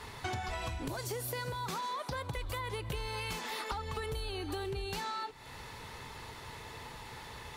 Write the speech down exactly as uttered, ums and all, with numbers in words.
मुझसे मोहब्बत करके